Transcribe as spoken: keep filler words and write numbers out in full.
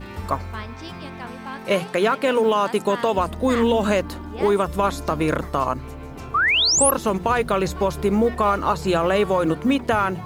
Ehkä jakelulaatikot ovat kuin lohet uivat vastavirtaan. Korson paikallispostin mukaan asialle ei voinut mitään